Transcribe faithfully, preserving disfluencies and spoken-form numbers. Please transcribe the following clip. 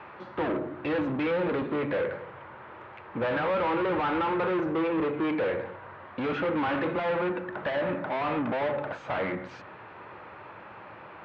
two is being repeated, whenever only one number is being repeated, you should multiply with ten on both sides.